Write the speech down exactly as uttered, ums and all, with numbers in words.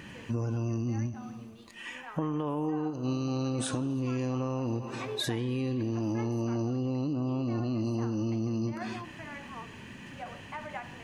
اللهم صل على سيدنا